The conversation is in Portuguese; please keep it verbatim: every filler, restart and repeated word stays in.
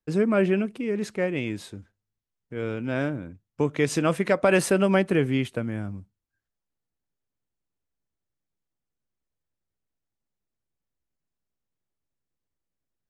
Mas eu imagino que eles querem isso, eh, né? Porque senão fica parecendo uma entrevista mesmo.